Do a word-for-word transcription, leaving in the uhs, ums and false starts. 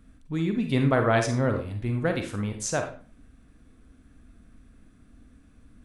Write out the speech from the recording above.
Will you begin by rising early and being ready for me at seven?